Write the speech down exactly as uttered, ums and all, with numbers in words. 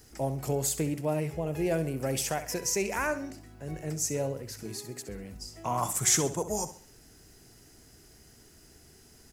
Encore Speedway, one of the only racetracks at sea, and an N C L exclusive experience. Ah, for sure, but what